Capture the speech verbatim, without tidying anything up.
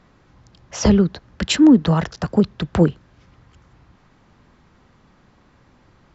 салют почему эдуард такой тупой